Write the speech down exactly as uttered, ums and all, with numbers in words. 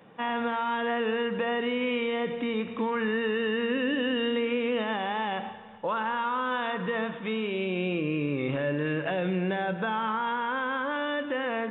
على البرية كلها وأعاد فيها الأمن بعد